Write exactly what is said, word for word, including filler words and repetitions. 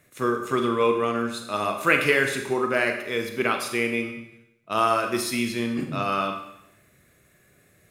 for, for the Roadrunners. Uh, Frank Harris, the quarterback, has been outstanding uh, this season. Uh,